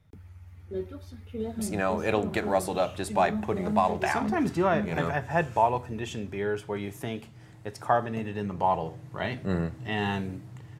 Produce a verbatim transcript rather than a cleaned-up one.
you know, it'll get rustled up just by putting the bottle down. Sometimes, do I, you know? I've, I've had bottle-conditioned beers where you think it's carbonated in the bottle, right? Mm-hmm. And